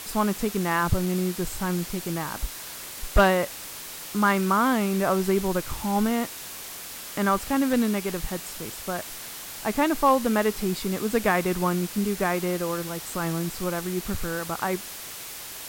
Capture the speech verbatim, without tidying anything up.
just want to take a nap. I'm going to use this time to take a nap. But my mind, I was able to calm it, and I was kind of in a negative headspace, but I kind of followed the meditation. It was a guided one. You can do guided or like silence, whatever you prefer, but I